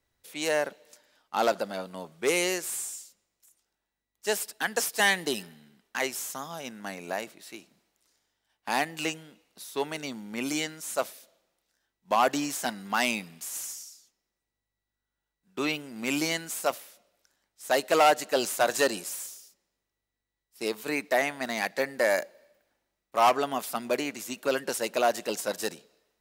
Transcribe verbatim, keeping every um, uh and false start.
fear. All of them have no base. Just understanding. I saw in my life, you see, handling so many millions of bodies and minds, doing millions of psychological surgeries. So every time when I attend a problem of somebody, it is equivalent to psychological surgery.